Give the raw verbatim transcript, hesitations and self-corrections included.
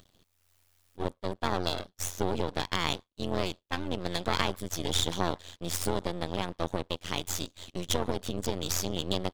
我得到了所有的爱，因为当你们能够爱自己的时候，你所有的能量都会被开启，宇宙会听见你心里面那